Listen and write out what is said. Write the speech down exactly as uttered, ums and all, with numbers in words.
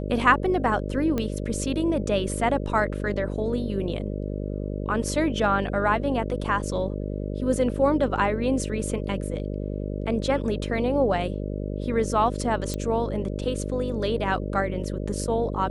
It happened about three weeks preceding the day set apart for their holy union. On Sir John arriving at the castle, he was informed of Irene's recent exit, and gently turning away, he resolved to have a stroll in the tastefully laid-out gardens with the sole object